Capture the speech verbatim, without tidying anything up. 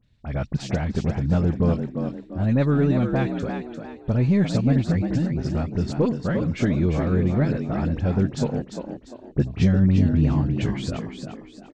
I got distracted with another book, and I never really went back to it. But I hear so many great things about this book, right? I'm sure you've already read it, The Untethered Soul, The Journey Beyond Yourself.